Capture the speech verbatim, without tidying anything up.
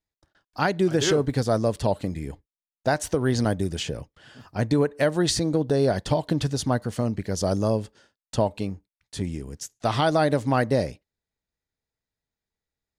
I do this I do. show because I love talking to you. That's the reason I do the show. I do it every single day. I talk into this microphone because I love talking to you. It's the highlight of my day.